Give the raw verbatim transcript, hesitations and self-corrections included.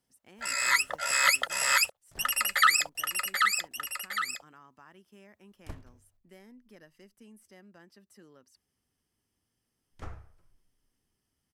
And stop by saving thirty-three percent with Prime on all body care and candles. Then get a fifteen stem bunch of tulips